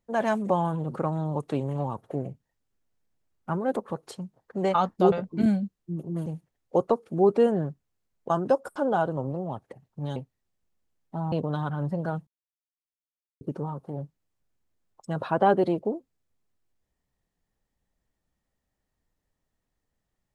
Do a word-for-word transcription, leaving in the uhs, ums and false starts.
한 달에 한 번 그런 것도 있는 것 같고. 아무래도 그렇지. 근데 아, 뭐, 나를. 음. 음, 음. 어떻, 뭐든 완벽한 날은 없는 것 같아. 그냥, 아, 이구나라는 생각이기도 하고, 그냥 받아들이고,